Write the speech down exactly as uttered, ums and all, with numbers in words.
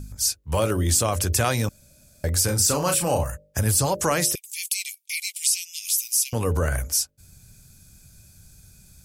buttery soft Italian eggs, and so much more. And it's all priced at fifty to eighty percent less than similar brands.